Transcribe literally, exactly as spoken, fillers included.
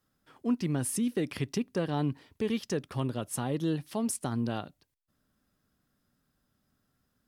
Und die massive Kritik daran berichtet Konrad Seidel vom Standard.